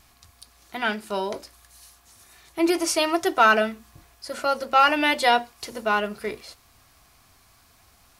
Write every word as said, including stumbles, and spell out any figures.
and unfold, and do the same with the bottom, so fold the bottom edge up to the bottom crease.